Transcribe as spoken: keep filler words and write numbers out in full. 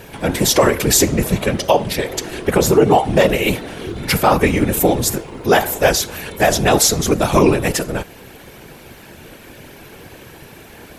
and historically significant object, because there are not many Trafalgar uniforms that left. There's, there's Nelson's with the hole in it at the